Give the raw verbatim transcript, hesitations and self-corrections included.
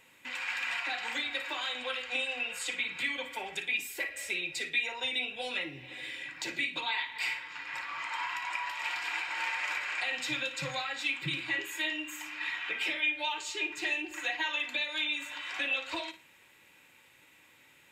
Have redefined what it means to be beautiful, to be sexy, to be a leading woman, to be black. And to the Taraji P. Hensons, the Kerry Washingtons, the Halle Berrys, the Nicole